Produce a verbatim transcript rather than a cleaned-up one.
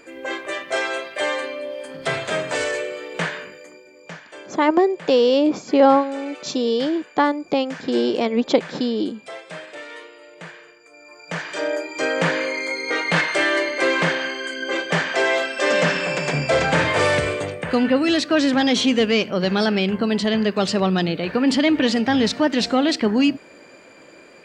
Simon Tay Seong Chee, Tan Teng Kee and Richard Kee. Com que avui les coses van així de bé o de malament, començarem de qualsevol manera. I començarem presentant les quatre escoles que avui